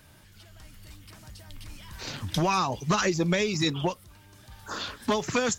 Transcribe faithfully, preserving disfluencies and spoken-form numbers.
Wow, that is amazing. What? Well, first